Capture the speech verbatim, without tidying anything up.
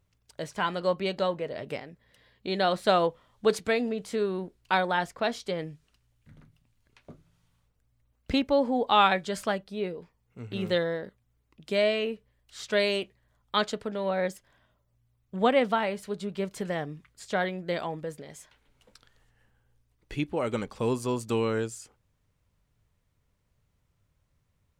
It's time to go be a go-getter again. You know, so, which brings me to our last question. People who are just like you, mm-hmm. either gay, straight, entrepreneurs, what advice would you give to them starting their own business? People are going to close those doors